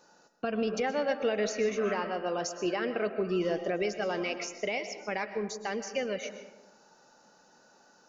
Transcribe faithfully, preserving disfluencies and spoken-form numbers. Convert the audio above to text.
Per mitjà de declaració jurada de l'aspirant recollida a través de l'annex tres farà constància d'això.